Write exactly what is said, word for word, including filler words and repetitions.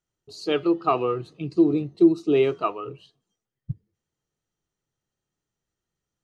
Several covers, including two Slayer covers.